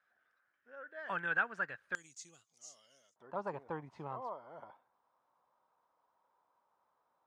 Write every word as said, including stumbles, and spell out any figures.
The other day. Oh no, that was like a thirty-two ounce. Oh yeah. thirty-two. That was like a thirty-two ounce. Oh yeah.